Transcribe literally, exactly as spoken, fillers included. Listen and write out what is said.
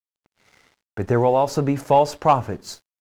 But there will also be false prophets